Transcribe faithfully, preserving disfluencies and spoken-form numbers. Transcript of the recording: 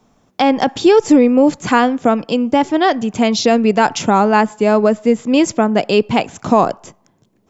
An appeal to remove Tan from indefinite detention without trial last year was dismissed from the apex court